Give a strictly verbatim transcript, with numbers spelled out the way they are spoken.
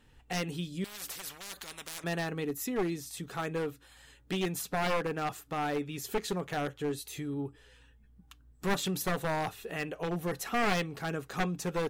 And he used his work on the Batman animated series to kind of be inspired enough by these fictional characters to brush himself off and over time kind of come to the